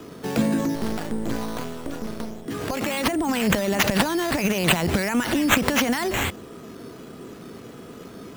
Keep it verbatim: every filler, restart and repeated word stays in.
Porque es el momento de las personas, regresa al programa institucional